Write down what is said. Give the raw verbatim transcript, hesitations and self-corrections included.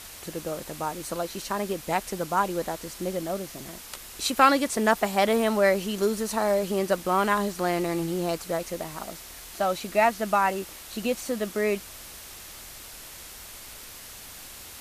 to the door with the body. So, like, she's trying to get back to the body without this nigga noticing her. She finally gets enough ahead of him where he loses her. He ends up blowing out his lantern, and he heads back to the house. So she grabs the body. She gets to the bridge.